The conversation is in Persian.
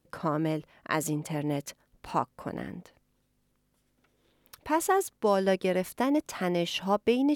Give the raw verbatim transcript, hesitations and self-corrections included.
کامل از اینترنت پاک کنند. پس از بالا گرفتن تنش‌ها بین